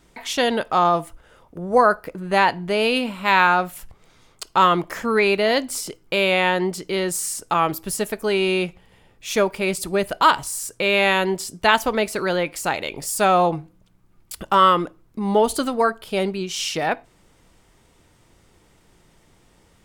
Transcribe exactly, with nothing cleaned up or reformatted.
section of work that they have um, created and is um, specifically showcased with us. And that's what makes it really exciting. So um, most of the work can be shipped.